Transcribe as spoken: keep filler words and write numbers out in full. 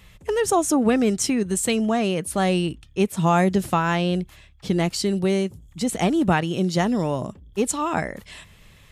And there's also women too, the same way. It's like, it's hard to find connection with just anybody in general. It's hard.